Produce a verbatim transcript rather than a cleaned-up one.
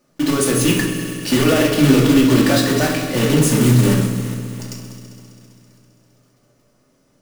Ez ezik, kirolarekin loturiko ikasketak egin zenituen.